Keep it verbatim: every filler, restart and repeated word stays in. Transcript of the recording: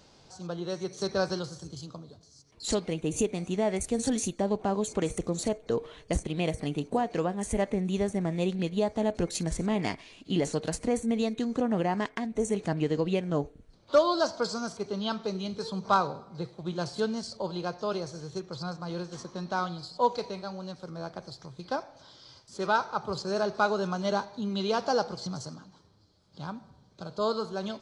Invalidez y etcétera de los sesenta y cinco millones. Son treinta y siete entidades que han solicitado pagos por este concepto. Las primeras treinta y cuatro van a ser atendidas de manera inmediata la próxima semana y las otras tres mediante un cronograma antes del cambio de gobierno. Todas las personas que tenían pendientes un pago de jubilaciones obligatorias, es decir, personas mayores de setenta años o que tengan una enfermedad catastrófica, se va a proceder al pago de manera inmediata la próxima semana, ¿ya? Para todos los del año